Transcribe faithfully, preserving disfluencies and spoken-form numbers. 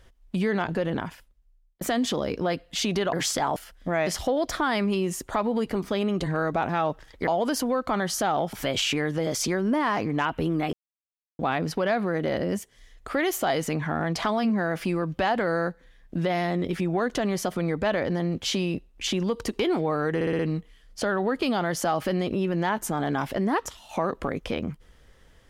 you're not good enough. Essentially, like she did herself. Right. This whole time he's probably complaining to her about how all this work on herself, fish, you're this, you're that, you're not being nice, wives, whatever it is, criticizing her and telling her if you were better than if you worked on yourself when you're better. And then she she looked inward and started working on herself, and then even that's not enough. And that's heartbreaking.